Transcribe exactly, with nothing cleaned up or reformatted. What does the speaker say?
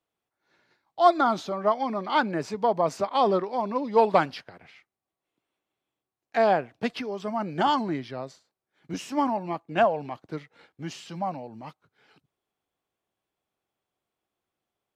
Ondan sonra onun annesi babası alır onu yoldan çıkarır. Eğer, peki o zaman ne anlayacağız? Müslüman olmak ne olmaktır? Müslüman olmak